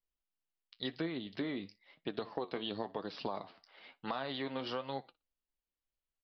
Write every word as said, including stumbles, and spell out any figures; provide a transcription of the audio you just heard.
«Іди, йди», – підохотив його Борислав. «Має юну жону